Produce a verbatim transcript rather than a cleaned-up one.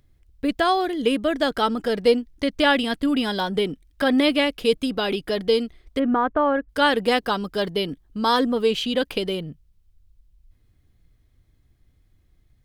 पिता होर लेबर दा कम्म करदे न ते ध्याड़ियां ध्यूड़ियां लांदे न कन्नै गै खेती बाड़ी करदे न ते माता होर घर गै कम्म करदे न माल मवेशी रक्खे दे न